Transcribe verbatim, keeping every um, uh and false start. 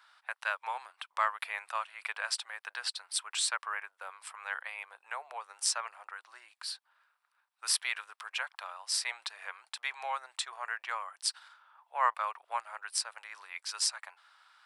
At that moment, Barbicane thought he could estimate the distance which separated them from their aim at no more than seven hundred leagues. The speed of the projectile seemed to him to be more than two hundred yards, or about one hundred seventy leagues a second.